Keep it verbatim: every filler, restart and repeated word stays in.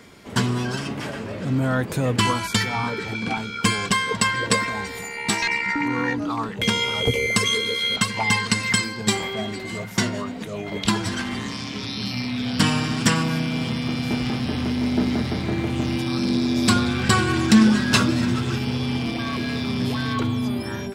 America, bless God, and thy good. World art and prosperity that all in freedom defend, therefore go with